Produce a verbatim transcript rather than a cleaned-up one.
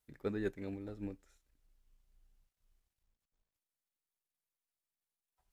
Y cuando ya tengamos las motos.